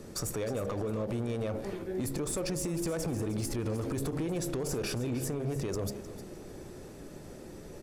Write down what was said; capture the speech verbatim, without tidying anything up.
в состоянии алкогольного опьянения. Из трёхсот шестидесяти восьми зарегистрированных преступлений сто совершены лицами в нетрезвом